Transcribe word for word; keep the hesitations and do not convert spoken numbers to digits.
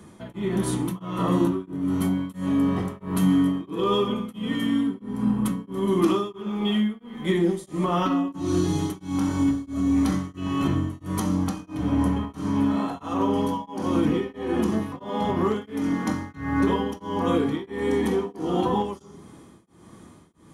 Yes, my will. Loving you, loving you against my will. I don't wanna hear the phone ring. Don't wanna hear your voice.